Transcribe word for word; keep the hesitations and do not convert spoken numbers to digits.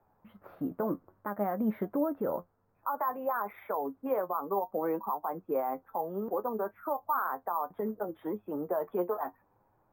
启动大概要历时多久？澳大利亚首届网络红人狂欢节从活动的策划到真正执行的阶段，